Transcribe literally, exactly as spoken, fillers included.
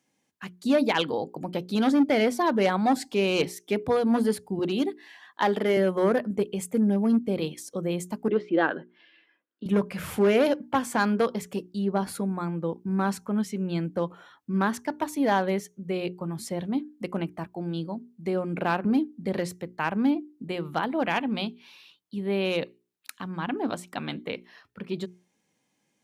Aquí hay algo, como que aquí nos interesa, veamos qué es, qué podemos descubrir alrededor de este nuevo interés o de esta curiosidad. Y lo que fue pasando es que iba sumando más conocimiento, más capacidades de conocerme, de conectar conmigo, de honrarme, de respetarme, de valorarme y de amarme básicamente, porque yo